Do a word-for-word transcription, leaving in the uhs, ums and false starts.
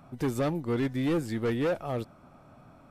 इंतजाम করে দিয়ে জি ভাইয়া আর